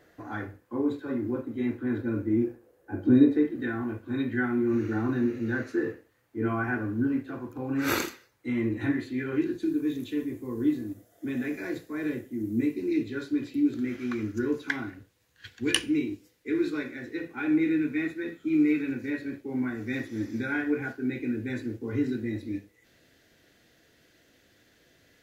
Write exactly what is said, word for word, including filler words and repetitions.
I always tell you what the game plan is going to be. I plan to take you down. I plan to drown you on the ground, and, and that's it. You know, I had a really tough opponent, and Henry Cejudo, he's a two-division champion for a reason. Man, that guy's fight I Q, making the adjustments he was making in real time with me, it was like as if I made an advancement, he made an advancement for my advancement, and then I would have to make an advancement for his advancement.